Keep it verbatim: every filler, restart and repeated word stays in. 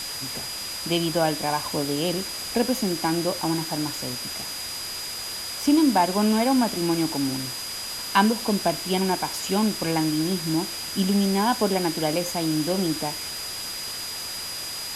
debido al trabajo de él representando a una farmacéutica. Sin embargo, no era un matrimonio común. Ambos compartían una pasión por el andinismo iluminada por la naturaleza indómita